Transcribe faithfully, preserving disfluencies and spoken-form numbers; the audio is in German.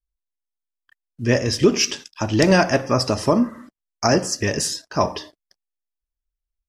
Wer es lutscht, hat länger etwas davon, als wer es kaut.